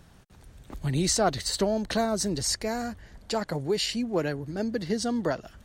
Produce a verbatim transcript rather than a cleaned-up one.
When he saw the storm clouds in the sky, Jocko wished he would have remembered his umbrella.